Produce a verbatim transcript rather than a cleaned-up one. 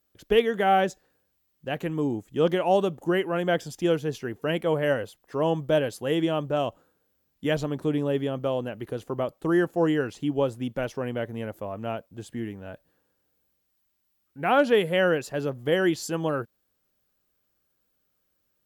It's bigger guys that can move. You look at all the great running backs in Steelers history. Franco Harris, Jerome Bettis, Le'Veon Bell. Yes, I'm including Le'Veon Bell in that because for about three or four years, he was the best running back in the N F L. I'm not disputing that. Najee Harris has a very similar